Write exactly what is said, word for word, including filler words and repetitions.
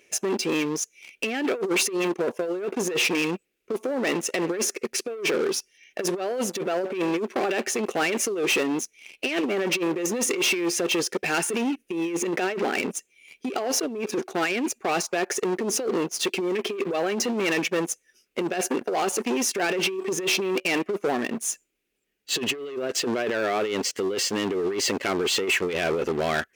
teams, and overseeing portfolio positioning, performance, and risk exposures, as well as developing new products and client solutions, and managing business issues such as capacity, fees, and guidelines. He also meets with clients, prospects, and consultants to communicate Wellington Management's investment philosophy, strategy, positioning, and performance. So, Julie, let's invite our audience to listen into a recent conversation we had with Amar.